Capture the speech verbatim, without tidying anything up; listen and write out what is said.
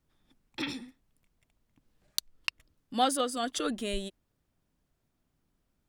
Mɔzɔzɔ tso gɛ yi.